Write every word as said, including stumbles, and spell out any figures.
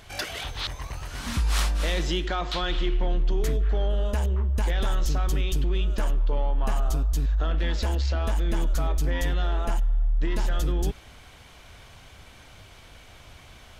É zica funk ponto com, quer lançamento então toma. Anderson Salve e o Capela, deixando